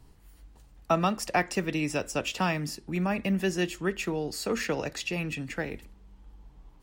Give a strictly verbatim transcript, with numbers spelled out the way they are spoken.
Amongst activities at such times, we might envisage ritual social exchange and trade.